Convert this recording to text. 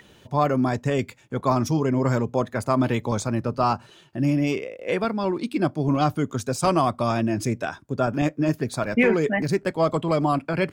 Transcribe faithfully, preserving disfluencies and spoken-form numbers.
Pardon My Take, joka on suurin urheilupodcast Amerikoissa, niin, tota, niin, niin ei varmaan ollut ikinä puhunut F yksi sanaakaan ennen sitä, kun tämä Netflix-sarja tuli. Ja sitten kun alkoi tulemaan Red